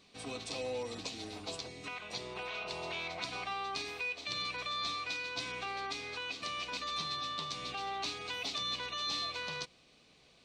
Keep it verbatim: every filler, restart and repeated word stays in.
What tortures me.